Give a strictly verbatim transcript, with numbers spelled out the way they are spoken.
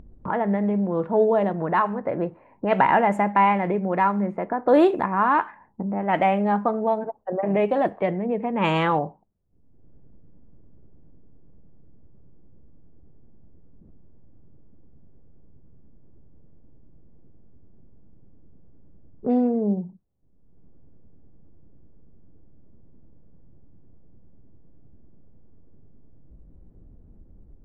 hỏi là nên đi mùa thu hay là mùa đông á, tại vì nghe bảo là Sapa là đi mùa đông thì sẽ có tuyết đó, thành ra là đang ờ, phân vân là nên đi cái lịch trình nó như thế nào. Ừ.